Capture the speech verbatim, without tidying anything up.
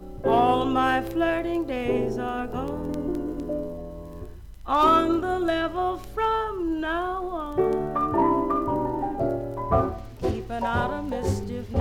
All my flirting days are gone. On the level from now on, keep an eye on mischief.